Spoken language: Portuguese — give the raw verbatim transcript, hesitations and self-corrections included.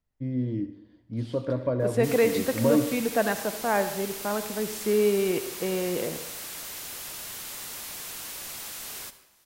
e isso atrapalhava Você um acredita pouco, que meu mas filho está nessa fase? Ele fala que vai ser é,